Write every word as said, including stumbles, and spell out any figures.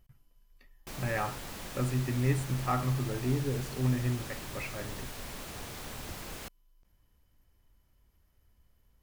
Naja, dass ich den nächsten Tag noch überlebe, ist ohnehin recht wahrscheinlich.